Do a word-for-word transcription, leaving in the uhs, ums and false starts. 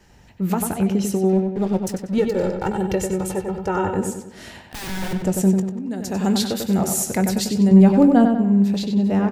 was eigentlich so überhaupt zirkuliert wird, anhand dessen, was halt noch da ist. Das sind hunderte Handschriften aus ganz verschiedenen Jahrhunderten, verschiedene Werke.